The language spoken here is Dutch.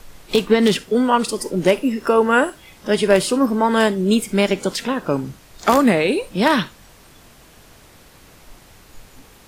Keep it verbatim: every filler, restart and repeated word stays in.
Ik ben dus onlangs tot de ontdekking gekomen dat je bij sommige mannen niet merkt dat ze klaarkomen. Oh nee? Ja.